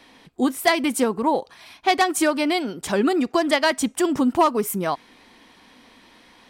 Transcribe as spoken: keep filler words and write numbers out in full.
우드사이드 지역으로 해당 지역에는 젊은 유권자가 집중 분포하고 있으며